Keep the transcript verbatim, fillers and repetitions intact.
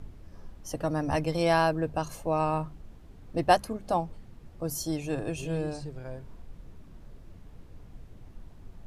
C'est quand même agréable parfois, mais pas tout le temps aussi. Je Oui, je c'est vrai.